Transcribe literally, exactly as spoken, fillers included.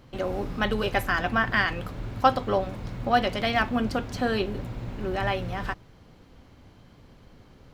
เดี๋ยวมาดูเอกสารแล้วมาอ่านข้อตกลงเพราะว่าเดี๋ยวจะได้รับเงินชดเชยหรืออะไรอย่างเงี้ยค่ะ